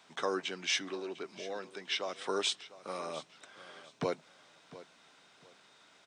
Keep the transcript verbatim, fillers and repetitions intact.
encourage him to shoot a little bit more and think shot first. Uh, but